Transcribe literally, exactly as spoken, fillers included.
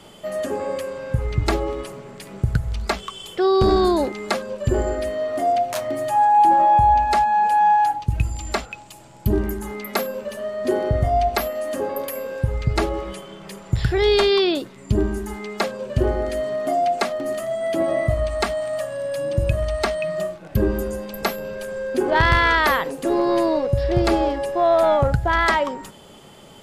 Two. Three. One, two, three, four, five.